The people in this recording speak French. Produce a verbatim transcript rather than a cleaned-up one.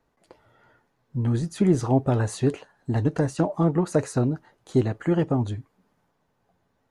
Nous utiliserons par la suite la notation anglo-saxonne qui est la plus répandue.